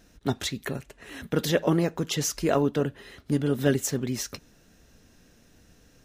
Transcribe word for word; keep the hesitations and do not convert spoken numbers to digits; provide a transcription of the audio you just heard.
například, protože on jako český autor mě byl velice blízký.